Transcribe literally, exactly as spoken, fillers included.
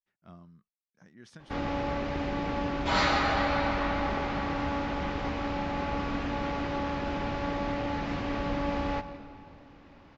Um, you're essentially.